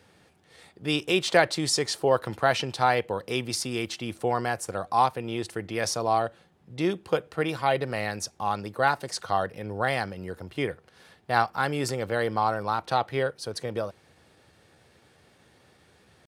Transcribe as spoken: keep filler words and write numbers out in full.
The H two sixty-four compression type or A V C H D formats that are often used for D S L R do put pretty high demands on the graphics card and RAM in your computer. Now, I'm using a very modern laptop here, so it's going to be able to